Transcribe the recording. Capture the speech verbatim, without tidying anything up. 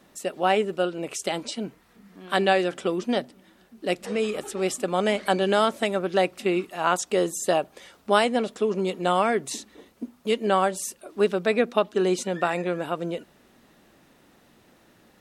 So why they build an extension mm. and now they're closing it? Like, to me, it's a waste of money. And another thing I would like to ask is uh, why they're not closing Newtownards? Newtownards, we have a bigger population in Bangor than we have in Newton.